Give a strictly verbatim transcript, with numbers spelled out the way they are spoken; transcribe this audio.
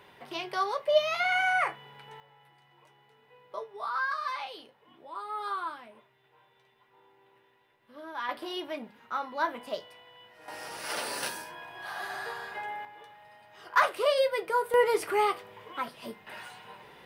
I can't go up here! But why? Why? Uh, I can't even um levitate. I can't even go through this crack. I hate this.